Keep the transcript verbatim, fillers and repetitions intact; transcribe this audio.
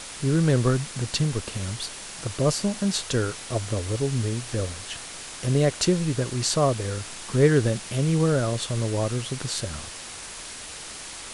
He remembered the timber camps, the bustle and stir of the little new village, and the activity that we saw there greater than anywhere else on the waters of the Sound.